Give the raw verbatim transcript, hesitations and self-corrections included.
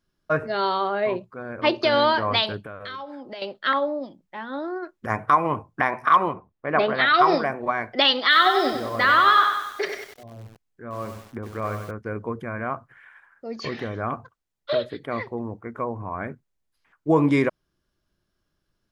Ơi, Rồi, ok, thấy ok, chưa? rồi Đàn từ từ. ông, đàn ông. Đó, Đàn ông, đàn ông, phải đọc đàn là đàn ông ông, đàng hoàng. đàn ông. Rồi, Đó. rồi, rồi, được rồi, từ từ cô chờ đó, Ôi cô trời. chờ đó. Tôi sẽ cho cô một cái câu hỏi. Quần gì